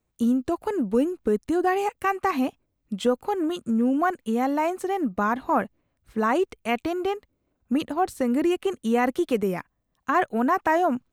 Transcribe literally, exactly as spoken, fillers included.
ᱤᱧ ᱛᱚᱠᱷᱚᱱ ᱵᱟᱹᱧ ᱯᱟᱹᱛᱭᱟᱹᱣ ᱫᱟᱲᱮᱭᱟᱜ ᱠᱟᱱ ᱛᱟᱦᱮᱸ ᱡᱚᱠᱷᱚᱱ ᱢᱤᱫ ᱧᱩᱢᱟᱱ ᱮᱭᱟᱨᱞᱟᱭᱮᱱᱥ ᱨᱮᱱ ᱵᱟᱨ ᱦᱚᱲ ᱯᱷᱞᱟᱭᱤᱴ ᱮᱴᱮᱱᱰᱮᱱᱴ ᱢᱤᱫᱦᱚᱲ ᱥᱟᱸᱜᱷᱟᱨᱤᱭᱟᱹ ᱠᱤᱱ ᱤᱭᱟᱹᱨᱠᱤ ᱠᱮᱫᱮᱭᱟ ᱟᱨ ᱚᱱᱟ ᱛᱟᱭᱚᱢ